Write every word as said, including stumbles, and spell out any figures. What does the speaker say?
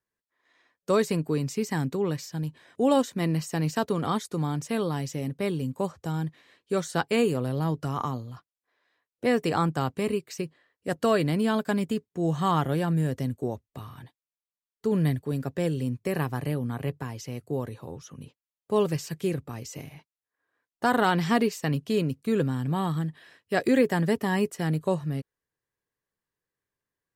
Toisin kuin sisään tullessani, ulos mennessäni satun astumaan sellaiseen pellin kohtaan, jossa ei ole lautaa alla. Pelti antaa periksi ja toinen jalkani tippuu haaroja myöten kuoppaan. Tunnen, kuinka pellin terävä reuna repäisee kuorihousuni. Polvessa kirpaisee. Tarraan hädissäni kiinni kylmään maahan ja yritän vetää itseäni kohme.